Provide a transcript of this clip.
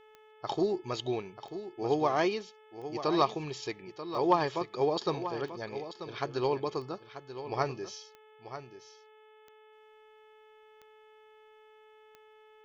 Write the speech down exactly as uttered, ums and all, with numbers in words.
اخوه مسجون اخوه وهو عايز يطلع اخوه من السجن. هو هيفكر هو اصلا يعني الحد اللي هو البطل ده مهندس مهندس